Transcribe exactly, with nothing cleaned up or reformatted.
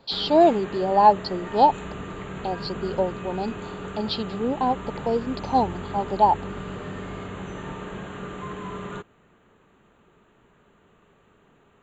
"Surely be allowed to look," answered the old woman, and she drew out the poisoned comb and held it up.